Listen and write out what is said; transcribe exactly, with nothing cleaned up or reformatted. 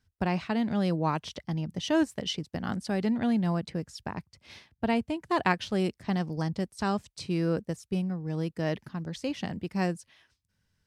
but I hadn't really watched any of the shows that she's been on, so I didn't really know what to expect. But I think that actually kind of lent itself to this being a really good conversation because